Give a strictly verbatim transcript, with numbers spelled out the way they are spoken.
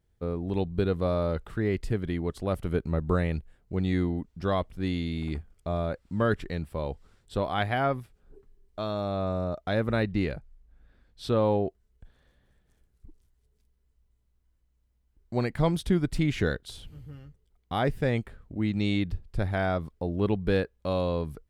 a little bit of uh, creativity, what's left of it in my brain, when you dropped the uh, merch info. So I have, uh, I have an idea. So when it comes to the T-shirts, mm-hmm. I think we need to have a little bit of